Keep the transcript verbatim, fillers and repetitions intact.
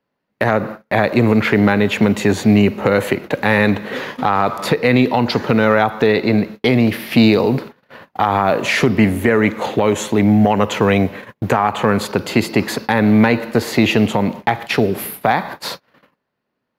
Our, our inventory management is near perfect, and uh, to any entrepreneur out there in any field, uh, should be very closely monitoring data and statistics and make decisions on actual facts